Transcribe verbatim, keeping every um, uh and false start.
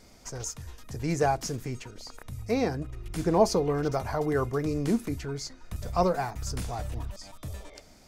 access to these apps and features. And you can also learn about how we are bringing new features to other apps and platforms.